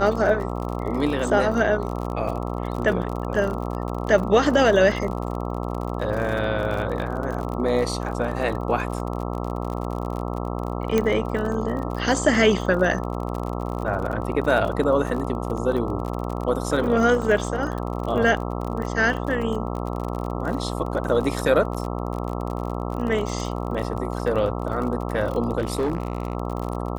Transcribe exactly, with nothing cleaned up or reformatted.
صعبة قوي، ومين اللي غناها؟ صعبة قوي. اه مين اللي طب غناها؟ طب طب واحدة ولا واحد؟ آه يعني ماشي هسهلها لك، واحدة. ايه ده، ايه الجمال ده، حاسة هايفة بقى. لا لا انت كده كده واضح ان انت بتهزري و... وهتخسري من اكتر. بهزر صح؟ اه لا، مش عارفة مين. معلش فكر. طب اديك اختيارات. ماشي. ماشي اديك اختيارات. عندك آه، ام كلثوم،